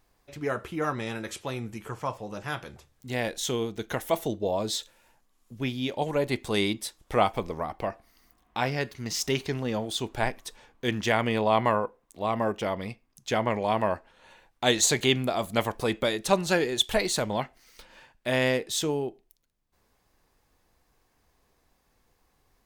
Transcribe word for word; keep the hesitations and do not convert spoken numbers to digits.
to be our P R man and explain the kerfuffle that happened. Yeah, so the kerfuffle was, we already played Parappa the Rapper. I had mistakenly also picked Unjammy Lammer, Lammer Jammy, Jammer Lammer. It's a game that I've never played, but it turns out it's pretty similar. Uh, so...